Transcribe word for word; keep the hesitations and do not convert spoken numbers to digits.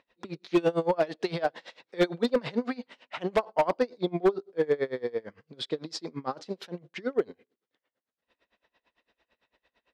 og alt det her. Uh, William Henry, han var oppe imod, uh, nu skal jeg lige se, Martin van Buren.